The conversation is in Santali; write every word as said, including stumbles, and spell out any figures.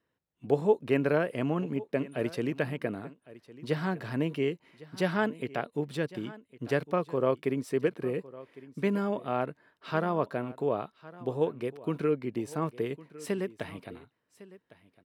ᱵᱚᱦᱚᱜ ᱜᱮᱸᱫᱽᱨᱟ ᱮᱢᱚᱱ ᱢᱤᱫᱴᱟᱝ ᱟᱹᱨᱤᱪᱟᱹᱞᱤ ᱛᱟᱦᱮᱸ ᱠᱟᱱᱟ ᱡᱟᱦᱟᱸ ᱜᱷᱟᱱᱮ ᱜᱮ ᱡᱟᱦᱟᱱ ᱮᱴᱟᱜ ᱩᱯᱚᱡᱟᱹᱛᱤ ᱡᱟᱨᱯᱟ ᱠᱚᱨᱟᱣ ᱠᱤᱨᱤᱧ ᱥᱮᱵᱮᱫ ᱨᱮ ᱵᱮᱱᱟᱣ ᱟᱨ ᱦᱟᱨᱟᱣ ᱟᱠᱟᱱ ᱠᱚᱣᱟᱜ ᱵᱚᱦᱚᱜ ᱜᱮᱫ ᱠᱩᱸᱰᱨᱟᱹ ᱜᱤᱰᱤ ᱥᱟᱣᱛᱮ ᱥᱮᱞᱮᱫ ᱛᱟᱦᱮᱸ ᱠᱟᱱᱟ ᱾